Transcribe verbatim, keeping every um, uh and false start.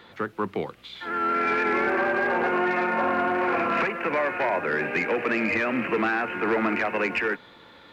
Reports. Faith of Our Fathers, the opening hymn for the Mass of the Roman Catholic Church.